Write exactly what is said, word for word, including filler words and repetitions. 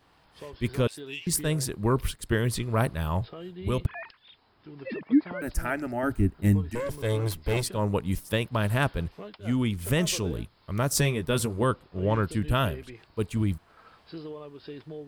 because these things that we're experiencing right now will to time the market and do things based on what you think might happen. You eventually, I'm not saying it doesn't work one or two times, but you eventually